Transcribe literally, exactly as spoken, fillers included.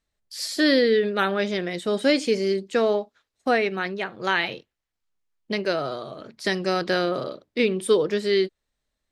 是蛮危险，没错，所以其实就会蛮仰赖那个整个的运作，就是